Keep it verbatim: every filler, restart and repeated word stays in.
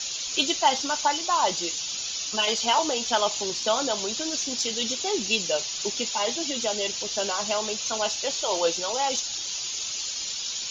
e de péssima qualidade. Mas realmente ela funciona muito no sentido de ter vida. O que faz o Rio de Janeiro funcionar realmente são as pessoas, não é as